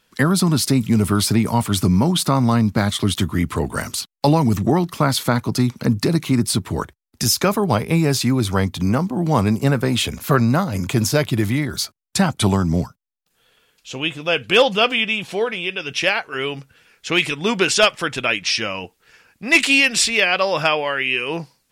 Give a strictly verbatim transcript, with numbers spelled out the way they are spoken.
Arizona State University offers the most online bachelor's degree programs, along with world-class faculty and dedicated support. Discover why A S U is ranked number one in innovation for nine consecutive years. Tap to learn more. So we can let Bill W D forty into the chat room so he can lube us up for tonight's show. Nikki in Seattle, how are you?